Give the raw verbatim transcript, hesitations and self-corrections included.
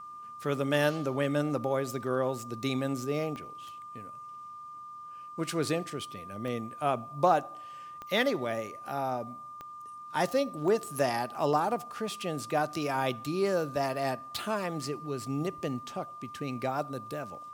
For the men, the women, the boys, the girls, the demons, the angels, you know, which was interesting. I mean, uh, but anyway, uh, I think with that, a lot of Christians got the idea that at times it was nip and tuck between God and the devil.